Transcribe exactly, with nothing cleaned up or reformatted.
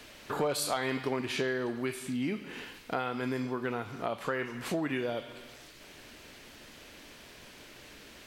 requests I am going to share with you, um, and then we're going to uh, pray. But before we do that,